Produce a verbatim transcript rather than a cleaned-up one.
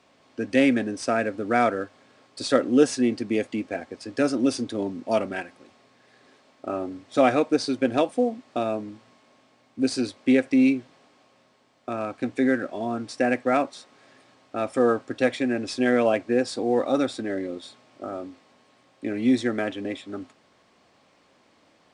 the daemon inside of the router to start listening to B F D packets. It doesn't listen to them automatically. Um, so I hope this has been helpful. Um, this is B F D uh, configured on static routes uh, for protection in a scenario like this or other scenarios. Um, you know, use your imagination. I'm